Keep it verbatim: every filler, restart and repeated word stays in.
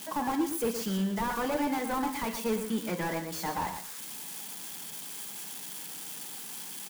کمونیست چین در قالب نظام تک حزبی اداره می شود.